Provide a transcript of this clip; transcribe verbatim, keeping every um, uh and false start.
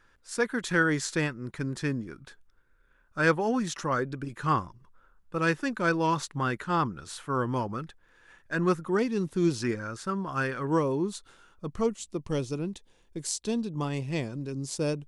Secretary Stanton continued, "I have always tried to be calm, but I think I lost my calmness for a moment, and with great enthusiasm I arose, approached the President, extended my hand, and said,